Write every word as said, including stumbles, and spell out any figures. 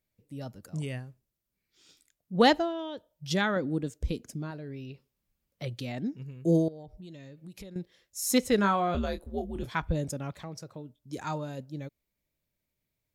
the other girl. Yeah. Whether Jarrett would have picked Mallory again, mm-hmm. or, you know, we can sit in our, like, what would have happened and our counter, our, you know,